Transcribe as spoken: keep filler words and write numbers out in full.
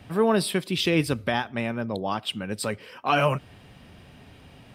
Everyone is Fifty Shades of Batman and the Watchmen. It's like, I own